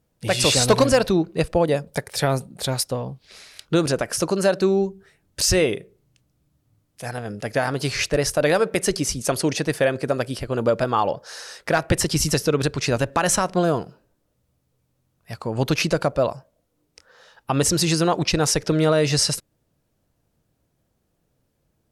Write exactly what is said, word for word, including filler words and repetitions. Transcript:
Ježiš, tak co, sto koncertů je v pohodě? Tak třeba, třeba sto. Dobře, tak sto koncertů při, já nevím, tak dáme těch čtyři sta, tak dáme pět set tisíc, tam jsou určitě ty firemky, tam takých jako nebude úplně málo. Krát pět set tisíc, až to dobře počítáte, padesát milionů. Jako otočí ta kapela. A myslím si, že zrovna u Čina se k tomu měli, že se